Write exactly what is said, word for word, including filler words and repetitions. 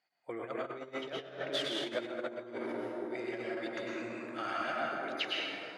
olwo n'olw'ennyanja tusuubira okubeera bitimu ana buli kimu.